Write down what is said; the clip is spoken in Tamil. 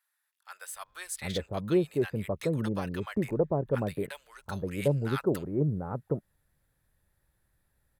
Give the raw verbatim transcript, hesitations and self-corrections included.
அந்த சப்வே அந்த ஸ்டேஷன் சப்வே பக்கம் இனி நான் ஸ்டேஷன் எட்டி பக்கம் கூட இனி நான் பார்க்க எட்டி மாட்டேன். கூட பார்க்க அந்த மாட்டேன். இடம் முழுக்க அந்த ஒரே இடம் முழுக்க நாத்தம். ஒரே நாத்தம்.